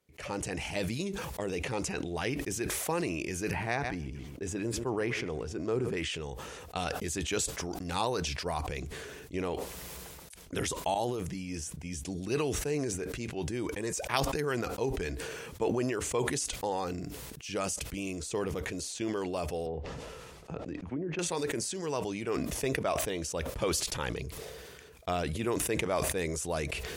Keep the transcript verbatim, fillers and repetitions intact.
content heavy? Are they content light? Is it funny? Is it happy? Is it inspirational? Is it motivational? Uh, is it just dr- knowledge dropping? You know, there's all of these these little things that people do, and it's out there in the open. But when you're focused on just being sort of a consumer level, uh, when you're just on the consumer level, you don't think about things like post timing. Uh, you don't think about things like